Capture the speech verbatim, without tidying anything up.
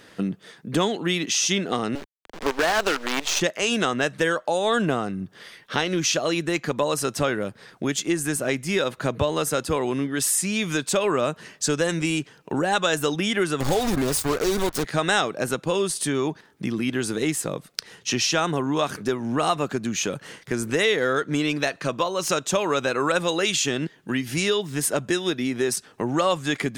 Don't read Shin'an, but rather read She'enan, that there are none. Hainu Shalide Kabbalas HaTorah, which is this idea of Kabbalas HaTorah. When we receive the Torah, so then the rabbis, the leaders of holiness, were able to come out, as opposed to the leaders of Esav. Shesham Haruach de Rava Kedusha, because there, meaning that Kabbalas HaTorah, that a revelation, revealed this ability, this Rav de Kedusha.